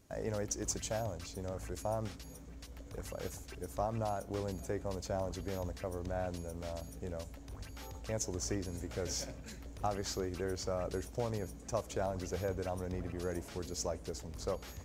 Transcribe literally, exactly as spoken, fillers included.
You know, it's it's a challenge. You know, if if I'm if if if I'm not willing to take on the challenge of being on the cover of Madden, then uh, you know, cancel the season, because obviously there's uh, there's plenty of tough challenges ahead that I'm going to need to be ready for, just like this one. So